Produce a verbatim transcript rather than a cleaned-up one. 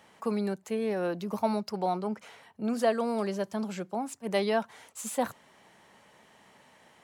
communauté euh, du Grand Montauban. Donc, nous allons les atteindre, je pense. Et d'ailleurs, si certains